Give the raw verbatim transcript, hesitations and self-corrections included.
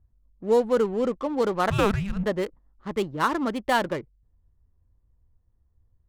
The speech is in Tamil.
ஒவ்வொரு ஊருக்கும் ஒரு வரலாறு இருந்தது. அதை யார் மதித்தார்கள்?